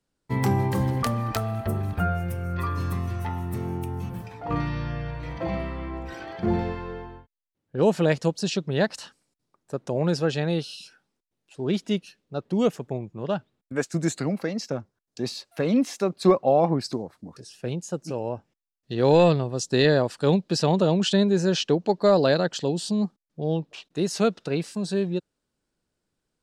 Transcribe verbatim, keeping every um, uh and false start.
Ja, vielleicht habt ihr es schon gemerkt, der Ton ist wahrscheinlich so richtig naturverbunden, oder? Weißt du, das Trumpfenster? Das Fenster zur A hast du aufgemacht. Das Fenster zur A. Ja, na was der, aufgrund besonderer Umstände ist das Stoppacker leider geschlossen und deshalb treffen sie wir